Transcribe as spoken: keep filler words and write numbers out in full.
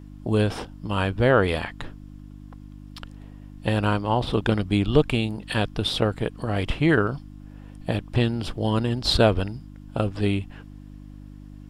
with my Variac. And I'm also going to be looking at the circuit right here at pins one and seven of the